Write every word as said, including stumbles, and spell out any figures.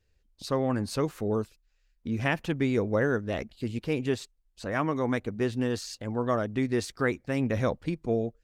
so on and so forth. You have to be aware of that, because you can't just say, I'm going to go make a business and we're going to do this great thing to help people.